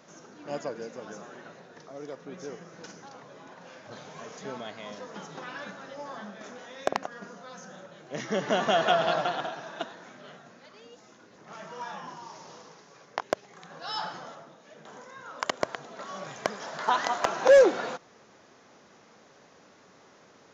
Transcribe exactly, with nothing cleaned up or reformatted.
No, it's all good. It's all good. I already got three too. I have two in my hand. Woo!